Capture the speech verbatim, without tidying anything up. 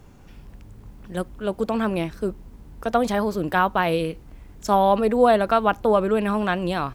แล้วแล้วกูต้องทำไงคือก็ต้องใช้หกศูนย์เก้าไปซ้อมไปด้วยแล้วก็วัดตัวไปด้วยในห้องนั้นอย่างเงี้ยหรอ